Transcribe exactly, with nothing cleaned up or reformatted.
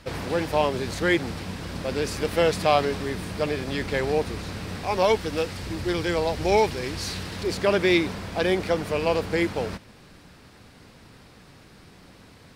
Wind farms in Sweden, but this is the first time we've done it in U K waters. I'm hoping that we'll do a lot more of these. It's got to be an income for a lot of people.